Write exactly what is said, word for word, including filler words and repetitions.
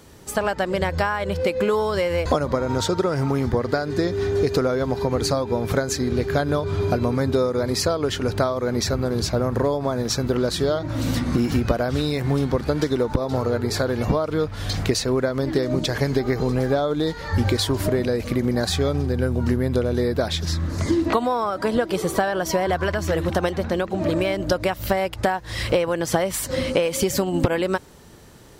Hacerla también acá en este club. De, de... Bueno, para nosotros es muy importante, esto lo habíamos conversado con Francis Lescano al momento de organizarlo, yo lo estaba organizando en el Salón Roma, en el centro de la ciudad, y, y para mí es muy importante que lo podamos organizar en los barrios, que seguramente hay mucha gente que es vulnerable y que sufre la discriminación del no incumplimiento de la ley de talles. ¿Cómo, ¿Qué es lo que se sabe en la ciudad de La Plata sobre justamente este no cumplimiento? ¿Qué afecta? Eh, bueno, ¿sabes eh, si es un problema